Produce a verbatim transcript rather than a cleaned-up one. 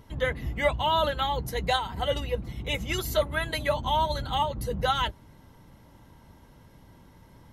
your all in all to God. Hallelujah. If you surrender your all in all to God,